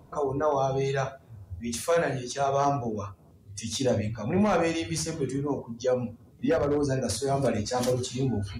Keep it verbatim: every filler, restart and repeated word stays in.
kawonna wabeera ekifaananyi ekyabambuwa tekirabika mulimu abeera embisembe tulina okugjamu eri abalowooza nga soyambala ekyambalo kirimba